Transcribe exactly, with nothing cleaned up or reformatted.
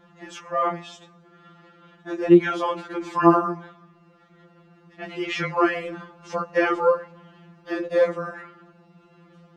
is Christ. And then he goes on to confirm, and he shall reign forever and ever.